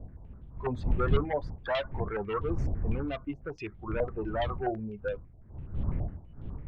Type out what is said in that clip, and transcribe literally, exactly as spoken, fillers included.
Consideremos K corredores en una pista circular de largo unidad.